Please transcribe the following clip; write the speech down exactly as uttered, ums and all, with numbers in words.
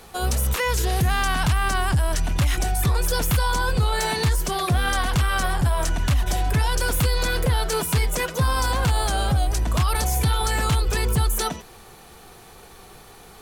Жара, солнце встало, но я не спала. Градусы на градусы тепла. Город встал, и он плетется.